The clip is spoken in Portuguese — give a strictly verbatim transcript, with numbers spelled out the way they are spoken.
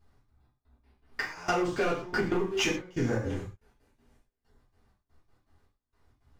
Cara, os caras estão criando Chuck, velho.